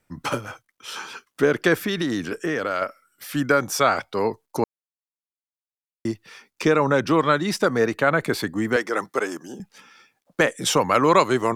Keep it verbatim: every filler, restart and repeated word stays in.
Perché Phil era fidanzato co che era una giornalista americana che seguiva i Gran Premi. Beh, insomma loro avevano